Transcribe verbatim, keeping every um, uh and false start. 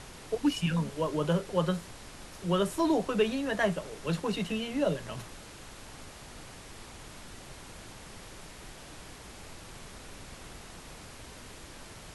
我不行，我我的我的我的思路会被音乐带走，我就会去听音乐了，你知道吗？